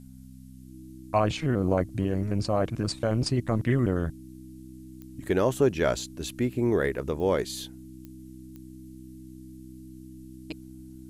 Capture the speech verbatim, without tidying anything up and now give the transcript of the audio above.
I sure like being inside this fancy computer. You can also adjust the speaking rate of the voice.